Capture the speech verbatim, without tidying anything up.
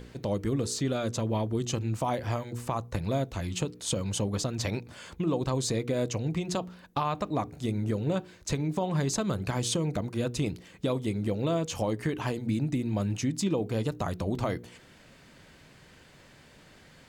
代表律師咧就話會盡快向法庭咧提出上訴嘅申請。咁路透社嘅總編輯阿德勒形容咧情況係新聞界傷感嘅一天，又形容咧裁決係緬甸民主之路嘅一大倒退。